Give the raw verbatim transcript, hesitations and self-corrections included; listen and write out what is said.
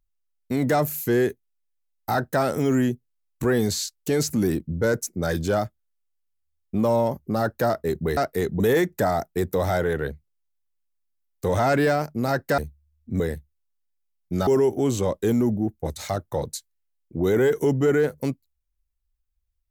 ngafe aka nri Prince Kingsley Bet-Naija nọ n'aka ekpe mee ka ịtụgharịrị tụgharịa n'aka mgbe na okporo ụzọ Enugu Port Harcourt were obere